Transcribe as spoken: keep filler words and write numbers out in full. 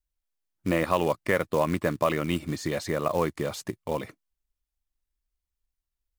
Ne ei halua kertoa, miten paljon ihmisiä siellä oikeasti oli.